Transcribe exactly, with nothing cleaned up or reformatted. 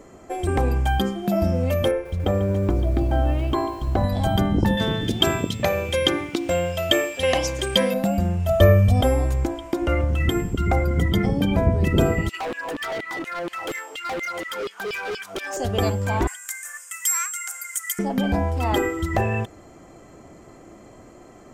Sabi ng cat. Sabi ng cat.